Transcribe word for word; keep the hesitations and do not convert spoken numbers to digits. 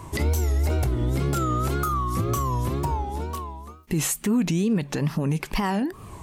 Bist du die mit den Honigperlen?